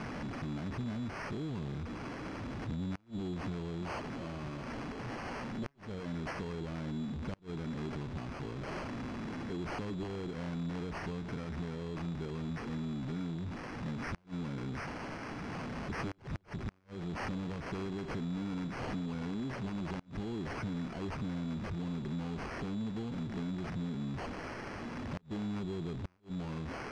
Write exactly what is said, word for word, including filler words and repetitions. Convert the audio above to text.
Four. Lose noise, uh, Loza in the storyline better than Age of Apocalypse. It was so good and made us look at our heroes and villains in new and exciting ways. The series of some of our favorites in new and interesting ways. One example is turning Iceman into one of the most formidable and dangerous mutants. By being able to